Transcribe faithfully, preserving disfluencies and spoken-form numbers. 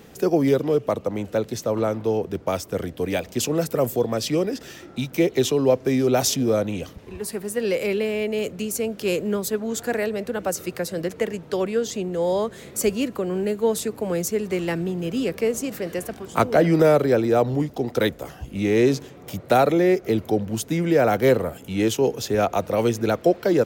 Este gobierno departamental que está hablando de paz territorial, que son las transformaciones y que eso lo ha pedido la ciudadanía. Los jefes del E L N dicen que no se busca realmente una pacificación del territorio, sino seguir con un negocio como es el de la minería. ¿Qué decir frente a esta postura? Acá hay una realidad muy concreta y es quitarle el combustible a la guerra, y eso sea a través de la coca y a